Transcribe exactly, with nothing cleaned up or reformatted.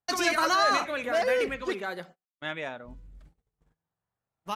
मेरे को मिल गया, डैडी मेरे को मिल गया, आजा मैं भी आ रहा हूँ।